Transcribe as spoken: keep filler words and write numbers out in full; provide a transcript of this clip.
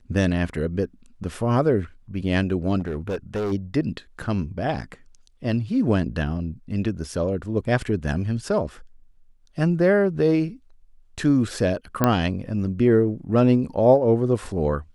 Then after a bit, the father began to wonder, but they didn't come back. And he went down into the cellar to look after them himself. And there they two sat crying, and the beer running all over the floor.